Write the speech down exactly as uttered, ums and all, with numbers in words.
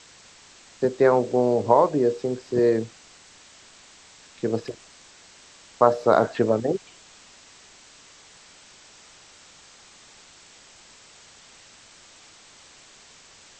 Você tem algum hobby assim que você, que você faça ativamente?